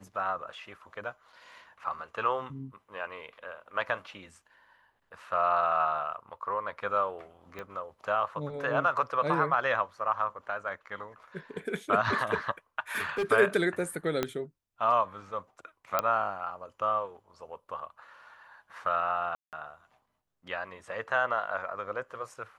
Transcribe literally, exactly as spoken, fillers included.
بقى بقى الشيف وكده، فعملت لهم يعني ماكن تشيز، فمكرونه كده وجبنه وبتاع، فكنت اه انا كنت بطحم ايوه. عليها بصراحه، كنت عايز اكلهم. ف... انت انت اللي ف... كنت عايز تاكلها مش هم. اه بالظبط، فانا عملتها وظبطتها. ف يعني ساعتها انا اتغلطت بس